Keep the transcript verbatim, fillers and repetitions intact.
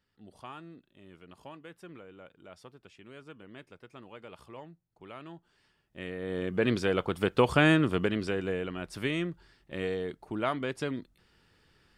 מוכן ונכון בעצם לעשות את השינוי הזה, באמת לתת לנו רגע לחלום, כולנו, בין אם זה לכותבי תוכן ובין אם זה למעצבים, כולם בעצם